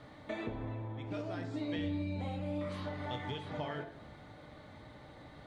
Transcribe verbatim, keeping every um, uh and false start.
Because I spent a good part